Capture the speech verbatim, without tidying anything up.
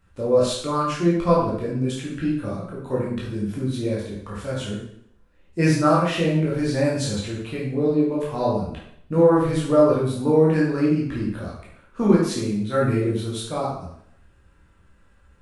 Though a staunch Republican, Mister Peacock, according to the enthusiastic professor, is not ashamed of his ancestor, King William of Holland, nor of his relatives, Lord and Lady Peacock, who, it seems, are natives of Scotland.